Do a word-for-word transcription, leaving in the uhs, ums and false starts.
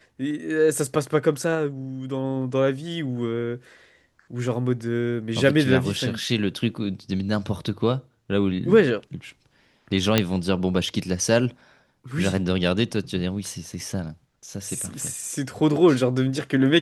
Et, euh, ça se passe pas comme ça ou dans, dans la vie ou, euh, ou genre en mode. euh, mais En fait, jamais tu de la vas vie. Enfin, rechercher le truc où tu dis mais n'importe quoi. Là où les, ouais, genre. les gens ils vont dire bon bah je quitte la salle, Oui. j'arrête de regarder. Toi tu vas dire oui c'est c'est ça là. Ça c'est C'est parfait. c'est trop drôle, genre de me dire que le mec.